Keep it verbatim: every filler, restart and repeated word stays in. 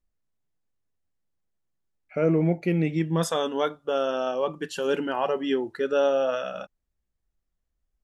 حلو، ممكن نجيب مثلا وجبة وجبة شاورما عربي وكده.